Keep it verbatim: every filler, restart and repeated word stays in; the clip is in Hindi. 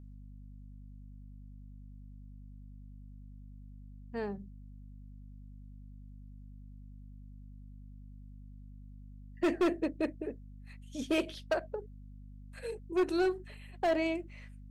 हम्म। ये क्या मतलब? अरे